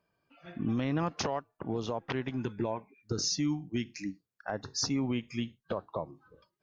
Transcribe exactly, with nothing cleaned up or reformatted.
Mena Trott was operating the blog "The Sioux Weekly" at sioux weekly dot com.